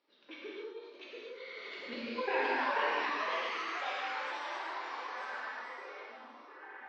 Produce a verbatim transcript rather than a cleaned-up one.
Bem-vindo pra cá.